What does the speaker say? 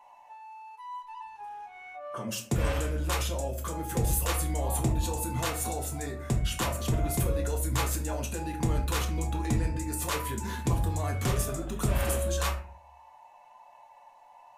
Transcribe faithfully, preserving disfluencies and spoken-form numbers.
Komm später, deine Lasche auf, komm, mir flossest aus die Maus, hol dich aus dem Haus raus, nee, Spaß, ich will, du bist völlig aus dem Häuschen, ja und ständig nur enttäuschen und du elendiges Häufchen, mach doch mal ein Päuschen, du kraftest mich ab.